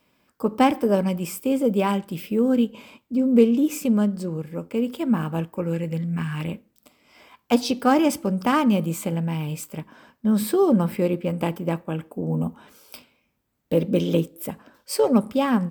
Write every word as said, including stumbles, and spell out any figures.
coperta da una distesa di alti fiori di un bellissimo azzurro che richiamava il colore del mare. «È cicoria spontanea», disse la maestra, «non sono fiori piantati da qualcuno per bellezza, sono piante